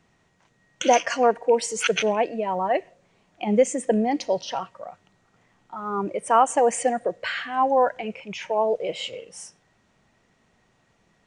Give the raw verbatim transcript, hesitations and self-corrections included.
That color, of course, is the bright yellow, and this is the mental chakra. Um, it's also a center for power and control issues.